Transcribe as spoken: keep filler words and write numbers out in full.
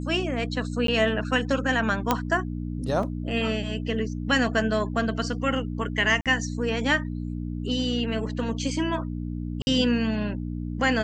fui, de hecho fui el, fue el tour de la mangosta, ¿Ya? eh, que lo hice- bueno, cuando, cuando pasó por, por Caracas fui allá y me gustó muchísimo. Y mm, bueno,